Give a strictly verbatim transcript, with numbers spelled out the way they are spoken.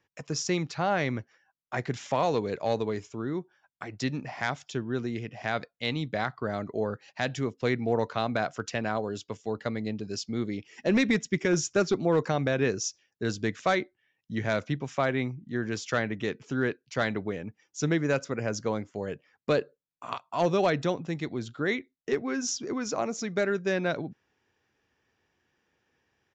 at the same time, I could follow it all the way through. I didn't have to really have any background or had to have played Mortal Kombat for ten hours before coming into this movie. And maybe it's because that's what Mortal Kombat is. There's a big fight. You have people fighting. You're just trying to get through it, trying to win. So maybe that's what it has going for it. But uh, although I don't think it was great, it was it was honestly better than... Uh,